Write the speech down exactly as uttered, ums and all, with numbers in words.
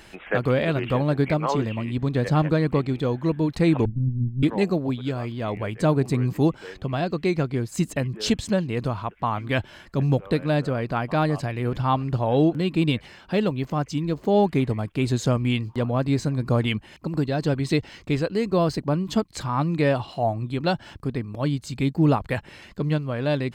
嗱，佢係 Alan 講啦，佢今次嚟墨爾本就係參加一個叫做 Global Table 呢個會議，係由維州嘅政府同埋一個機構叫做 Seeds and Chips 咧嚟喺度合辦嘅。咁目的咧就係大家一齊嚟到探討呢幾年喺農業發展嘅科技同埋技術上面有冇一啲新嘅概念。咁佢就一再表示，其實呢個食品出產嘅行業咧，佢哋唔可以自己孤立嘅。咁因為咧，你